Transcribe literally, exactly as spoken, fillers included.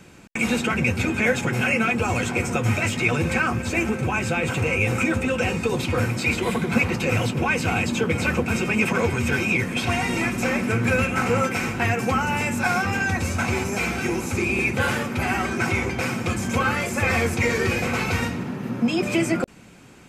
Just starting at two pairs for ninety-nine dollars. It's the best deal in town. Save with Wise Eyes today in Clearfield and Phillipsburg. See store for complete details. Wise Eyes, serving Central Pennsylvania for over thirty years. When you take a good look at Wise Eyes, you'll see the value looks twice as good. Need physical